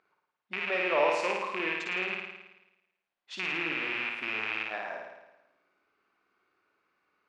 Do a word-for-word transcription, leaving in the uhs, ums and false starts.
You made it all so clear to me. She really made me feel he had.